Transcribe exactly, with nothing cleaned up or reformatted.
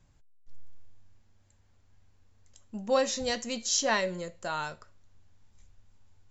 больше не отвечай мне так